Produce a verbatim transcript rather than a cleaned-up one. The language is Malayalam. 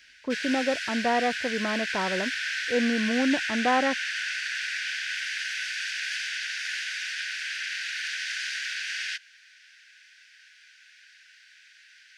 കുശിനഗർ അന്താരാഷ്ട്ര വിമാനത്താവളം എന്നീ മൂന്ന് അന്താരാഷ്ട്ര